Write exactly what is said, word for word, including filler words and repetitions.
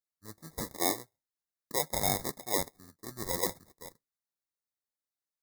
Le tout se pose lors de la rétroactivité de la loi fiscale.